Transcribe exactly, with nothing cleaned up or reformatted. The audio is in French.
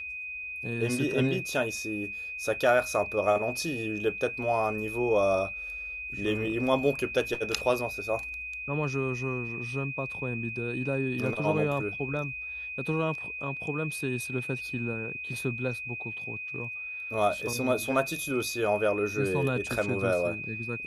Et cette Embiid, année. tiens, il s'est- sa carrière s'est un peu ralentie. Il est peut-être moins à un niveau. à- Il est, il est Je... moins bon que peut-être il y a deux trois ans, c'est ça? Non, moi, je, je, je- j'aime pas trop Embiid. Il a eu, il Non, a non, toujours eu non un plus. problème. Il a toujours eu un, pro- un problème, c'est, c'est le fait qu'il euh, qu'il se blesse beaucoup trop, tu vois. Ouais, et Sur, son, son attitude aussi envers le et jeu son est, est très attitude mauvaise, ouais. aussi, exact.